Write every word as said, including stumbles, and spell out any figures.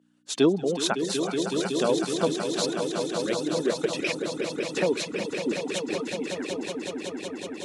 Still more satisfying, dull thumping, regular repetition tells you